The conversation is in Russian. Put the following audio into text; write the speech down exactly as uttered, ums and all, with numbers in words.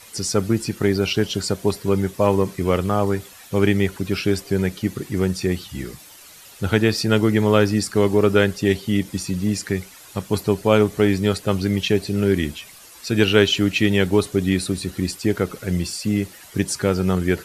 Со событий, произошедших с апостолами Павлом и Варнавой во время их путешествия на Кипр и в Антиохию. Находясь в синагоге малоазийского города Антиохии Писидийской, апостол Павел произнес там замечательную речь, содержащую учение о Господе Иисусе Христе как о Мессии, предсказанном в Ветхом